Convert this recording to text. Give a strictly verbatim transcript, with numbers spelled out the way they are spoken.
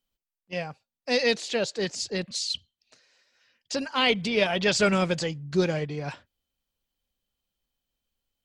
Yeah. It's just, it's, it's, it's an idea. I just don't know if it's a good idea.